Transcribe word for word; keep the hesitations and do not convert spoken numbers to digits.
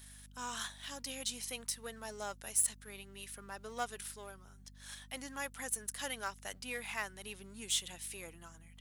Ah, how dared you think to win my love by separating me from my beloved Florimond, and in my presence cutting off that dear hand that even you should have feared and honoured?